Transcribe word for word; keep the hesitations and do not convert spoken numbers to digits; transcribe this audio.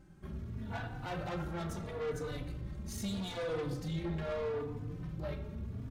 I've, I've run something where it's like, C E Os, do you know, like,